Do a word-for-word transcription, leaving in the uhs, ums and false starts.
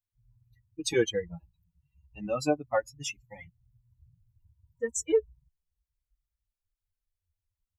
Pituitary gland. And those are the parts of the sheep brain. That's it.